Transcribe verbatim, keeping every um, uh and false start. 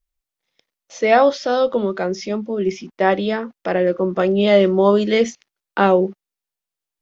Se ha usado como canción publicitaria para la compañía de móviles A U.